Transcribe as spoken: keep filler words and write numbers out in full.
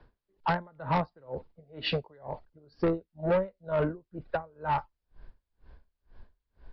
I am at the hospital in Haitian Creole. You say, moi nan l'hôpital là.